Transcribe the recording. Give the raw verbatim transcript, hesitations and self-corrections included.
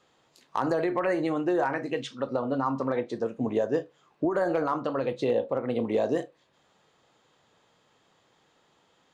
அந்த அடிப்படையில் இனி வந்து அனைத்து கட்சி கூட்டத்தில் வந்து நாம் தமிழர் கட்சியை தவிர்க்க முடியாது, ஊடகங்கள் நாம் தமிழர் கட்சியை புறக்கணிக்க முடியாது.